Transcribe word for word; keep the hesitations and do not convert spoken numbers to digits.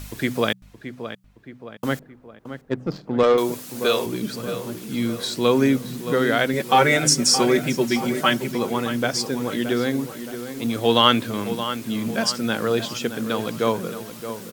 People, people, people, people, it's a slow build. You, slow, you slowly grow your audience, and slowly people be, you find people that want to invest in what you're doing, and you hold on to them. You invest in that relationship and don't let go of it.